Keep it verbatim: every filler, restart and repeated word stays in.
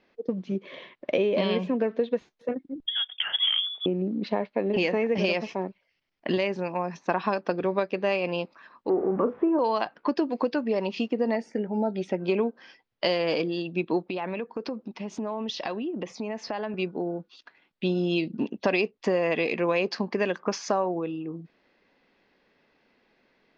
الكُتب دي آآ أنا إمم. لسه ما جرّبتهاش بس أنا يعني مش عارفة لسه هي عايزة هي أجرّبها ف فعلًا. لازم آه، الصراحة تجربة كده يعني و وبُصّي هو كُتب وكُتب، يعني في كده ناس اللي هُم بيسجّلوا آآ اللي بيبقوا بيعملوا كُتب تحسّي إن هو مش أوي، بس في ناس فعلًا بيبقوا بي طريقة ر روايتهم كده للقصة وال